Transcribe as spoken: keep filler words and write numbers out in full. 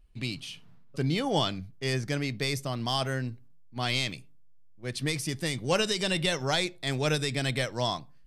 Beach. The new one is going to be based on modern Miami, which makes you think, what are they going to get right and what are they going to get wrong?